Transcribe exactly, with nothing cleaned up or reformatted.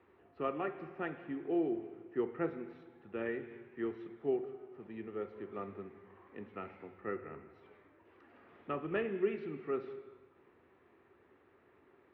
So I'd like to thank you all for your presence today, for your support for the University of London international programmes. Now, the main reason for us